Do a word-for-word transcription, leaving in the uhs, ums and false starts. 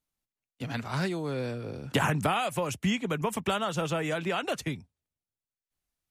Jamen, han var jo... Øh... Ja, han var for at spikke, men hvorfor blander han sig så i alle de andre ting?